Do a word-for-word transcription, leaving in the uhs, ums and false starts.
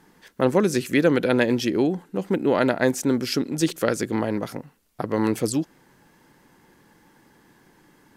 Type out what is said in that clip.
Man wolle sich weder mit einer N G O noch mit nur einer einzelnen bestimmten Sichtweise gemein machen, aber man versucht